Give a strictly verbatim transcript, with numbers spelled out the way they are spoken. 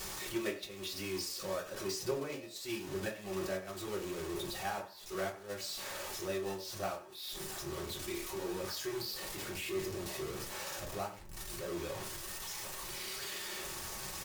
you may change these, or at least the way you see the many moment diagrams already, where you use tabs, parameters, labels, values. It's going to be global extremes, differentiated and field. Apply. There we go.